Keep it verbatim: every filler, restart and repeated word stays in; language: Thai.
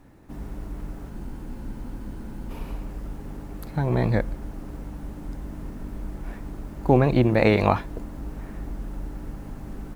ช่างแม่งเถอะกูแม่งอินไปเองว่ะ